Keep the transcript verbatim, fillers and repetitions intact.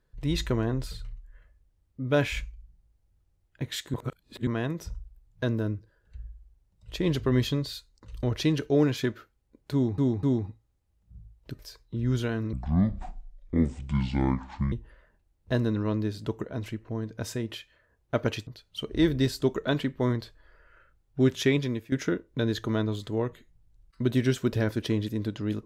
these commands, bash execute command, and then change the permissions or change ownership to, to, to the user and group of this directory, and then run this docker entry point sh apache. So if this docker entry point would change in the future, then this command doesn't work, but you just would have to change it into the real